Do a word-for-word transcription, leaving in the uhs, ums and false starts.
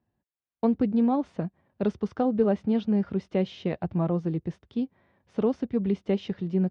Он поднимался, распускал белоснежные хрустящие от мороза лепестки с россыпью блестящих льдинок